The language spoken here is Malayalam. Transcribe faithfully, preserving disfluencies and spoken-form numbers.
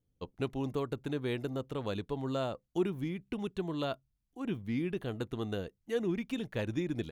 സ്വപ്നപൂന്തോട്ടത്തിന് വേണ്ടുന്നത്ര വലിപ്പമുള്ള ഒരു വീട്ടുമുറ്റമുള്ള ഒരു വീട് കണ്ടെത്തുമെന്ന് ഞാൻ ഒരിക്കലും കരുതിയിരുന്നില്ല.